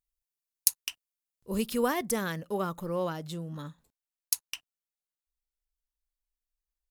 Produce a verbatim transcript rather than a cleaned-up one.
Ũhiki wa Dan ũgakorwo wa Juma.